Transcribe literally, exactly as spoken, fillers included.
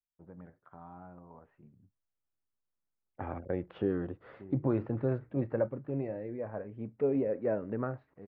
pues, de mercado, así. Ay, chévere. ¿Y Sí. pudiste entonces, tuviste la oportunidad de viajar a Egipto y a, y a dónde más?